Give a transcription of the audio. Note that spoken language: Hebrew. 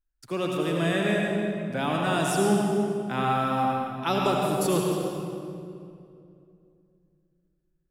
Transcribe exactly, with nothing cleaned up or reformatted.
אז כל הדברים האלה, והעונה הזו, ארבע קבוצות